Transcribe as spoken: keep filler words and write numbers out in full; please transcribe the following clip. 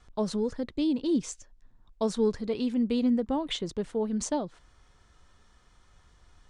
Oswald had been east. Oswald had even been in the Berkshires before himself.